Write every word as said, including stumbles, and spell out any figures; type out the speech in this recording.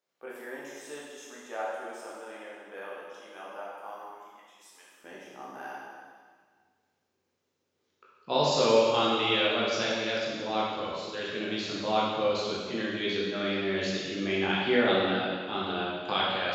But if you're interested, just reach out to us on millionairesunveiled at gmail dot com and we can get you some information on that. Also, on the uh, website, we have some blog posts. So there's going to be some blog posts with interviews of millionaires that you may not hear on the on the podcast.